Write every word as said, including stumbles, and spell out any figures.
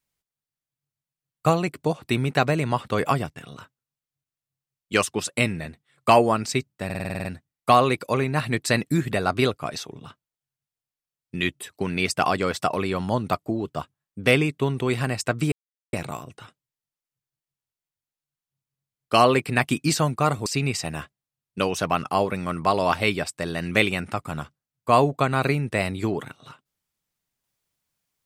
Kallik pohti, mitä veli mahtoi ajatella. Joskus ennen, kauan sitten, Kallik oli nähnyt sen yhdellä vilkaisulla. Nyt, kun niistä ajoista oli jo monta kuuta, veli tuntui hänestä vieraalta. Kallik näki ison karhu sinisenä, nousevan auringon valoa heijastellen veljen takana, kaukana rinteen juurella.